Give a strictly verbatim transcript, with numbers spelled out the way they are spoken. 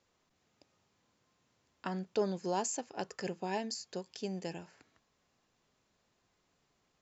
антон власов открываем сто киндеров